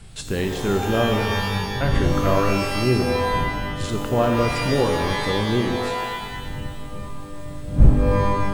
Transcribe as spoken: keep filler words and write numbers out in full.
Stage there is not enough action power in the community to supply much more than its own needs.